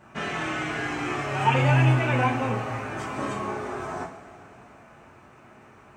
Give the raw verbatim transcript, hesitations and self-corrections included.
गाड़ी जाना नीचे का ढाक दो।